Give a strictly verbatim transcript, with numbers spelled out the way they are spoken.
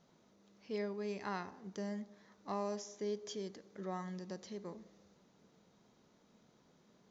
Here we are, then, all seated round the table.